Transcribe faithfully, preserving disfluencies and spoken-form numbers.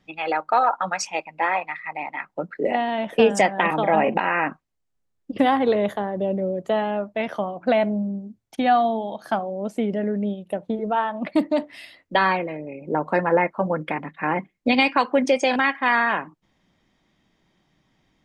ยังไงแล้วก็เอามาแชร์กันได้นะคะในอนาคตเผื่อได้ที่ค่ะจะตามขอรอยบ้างได้เลยค่ะเดี๋ยวหนูจะไปขอแพลนเที่ยวเขาสีดารุณีกับพี่บ้าง ได้เลยเราค่อยมาแลกข้อมูลกันนะคะยังไงขอบคุณเจเจมากค่ะ